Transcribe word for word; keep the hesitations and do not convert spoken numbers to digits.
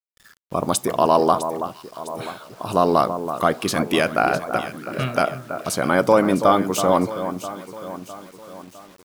varmasti alalla, alalla kaikki sen tietää, että, että asianajatoimintaan, kun se on